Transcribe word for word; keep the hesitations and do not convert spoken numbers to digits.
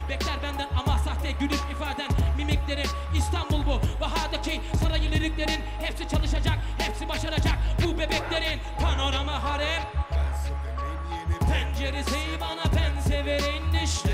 Bekler benden ama sahte gülüp ifaden, mimiklerin İstanbul bu. Bahadaki sarayı liriklerin hepsi çalışacak, hepsi başaracak. Bu bebeklerin panorama harem penceresi bana pense verin işte.